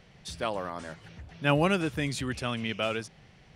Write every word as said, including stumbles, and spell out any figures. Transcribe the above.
stellar on there. Now, one of the things you were telling me about is